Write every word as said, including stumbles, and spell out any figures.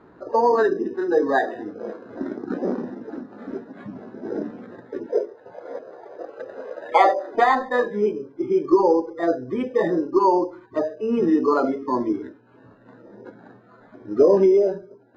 Authority is the direction. As fast as he, he goes, as deep as he goes, as easy it's going to be for me. Go here.